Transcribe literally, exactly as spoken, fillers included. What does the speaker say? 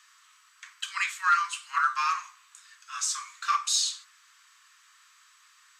twenty-four ounce water bottle, uh, some cups,